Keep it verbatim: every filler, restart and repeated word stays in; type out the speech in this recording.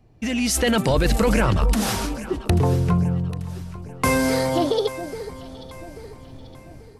Videli ste napoved programa.